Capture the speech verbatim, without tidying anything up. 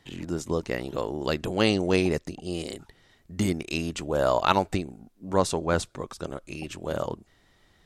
You just look at it and you go, like Dwayne Wade at the end didn't age well. I don't think Russell Westbrook's going to age well.